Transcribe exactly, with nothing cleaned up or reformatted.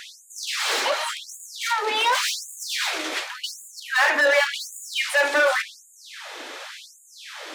For real? I'm for real. I'm for real.